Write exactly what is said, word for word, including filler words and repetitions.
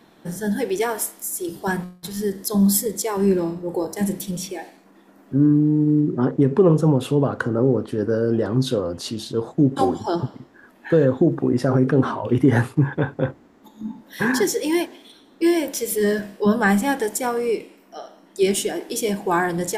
本身会比较喜欢就是中式教育咯，如果这样子听起来。嗯啊，也不能这么说吧，可能我觉得两者其实互补，对，互补一下会更好一点。确实，因为因为其实我们马来西亚的教育，呃，也许一些华人的教